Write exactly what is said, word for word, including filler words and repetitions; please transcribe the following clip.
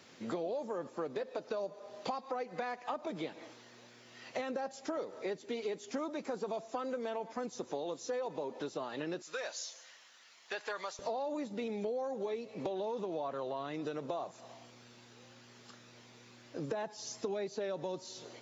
go over for a bit, but they'll pop right back up again. And that's true. It's, be, it's true because of a fundamental principle of sailboat design, and it's this, that there must always be more weight below the water line than above. That's the way sailboats